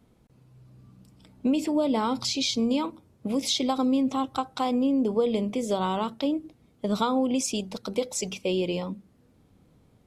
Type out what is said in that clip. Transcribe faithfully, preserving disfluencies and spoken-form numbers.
Mi twala aqcic-nni bu teclaɣmin tarqaqqanin d wallen tizraraqin, dɣa ul-is yeddeqdiq seg tayri.